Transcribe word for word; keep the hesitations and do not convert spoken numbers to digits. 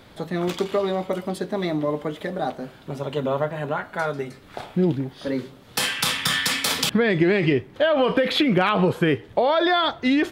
Só tem outro problema que pode acontecer também, a mola pode quebrar, tá? Mas se ela quebrar, ela vai carregar a cara dele. Meu Deus. Peraí. Vem aqui, vem aqui. Eu vou ter que xingar você. Olha isso